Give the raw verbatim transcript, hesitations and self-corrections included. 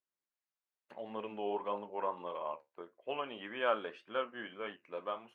Onların doğurganlık oranları arttı. Koloni gibi yerleştiler, büyüdüler, gittiler. Ben bu